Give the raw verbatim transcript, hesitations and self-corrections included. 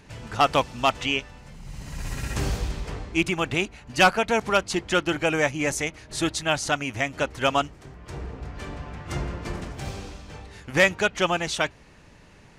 ঘাতক মাতৃয়ে ইতিমধ্যে জাকাৰ্টাৰ পৰা চিত্ৰদুৰ্গালৈ আহি আছে সূচনাৰ স্বামী ভেংকট ৰমন। ভেংকট ৰমনে